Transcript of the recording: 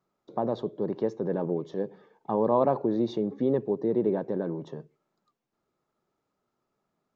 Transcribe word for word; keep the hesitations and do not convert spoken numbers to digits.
Spada sotto richiesta della voce, Aurora acquisisce infine poteri legati alla luce.